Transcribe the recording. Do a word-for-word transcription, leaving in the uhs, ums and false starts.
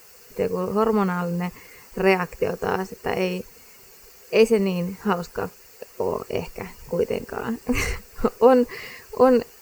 joku hormonaalinen reaktio taas, että ei, ei se niin hauska ole ehkä kuitenkaan. on, on